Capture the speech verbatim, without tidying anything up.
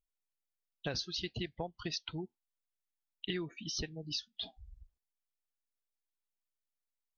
La société Banpresto est officiellement dissoute.